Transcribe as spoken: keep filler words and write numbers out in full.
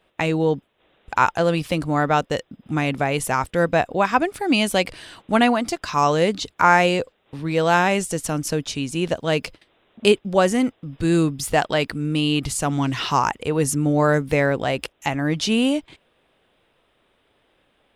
I will uh, let me think more about the, my advice after. But what happened for me is like when I went to college, I realized, it sounds so cheesy, that like it wasn't boobs that like made someone hot. It was more of their like energy.